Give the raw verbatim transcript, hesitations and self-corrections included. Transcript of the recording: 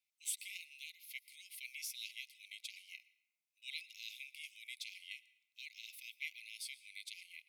اس کے اندر فکر و فنی صلاحیت ہونی چاہیے، بلند آہنگی ہونی چاہیے اور آفاقی عناصر ہونے چاہیے۔